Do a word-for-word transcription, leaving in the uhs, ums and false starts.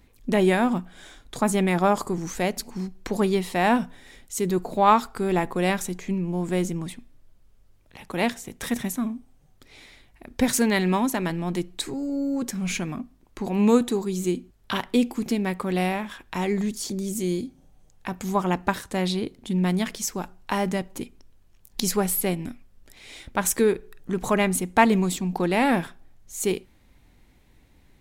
D'ailleurs, troisième erreur que vous faites, que vous pourriez faire, c'est de croire que la colère, c'est une mauvaise émotion. La colère, c'est très très sain. Personnellement, ça m'a demandé tout un chemin pour m'autoriser à écouter ma colère, à l'utiliser, à pouvoir la partager d'une manière qui soit adaptée, qui soit saine. Parce que le problème, c'est pas l'émotion colère, c'est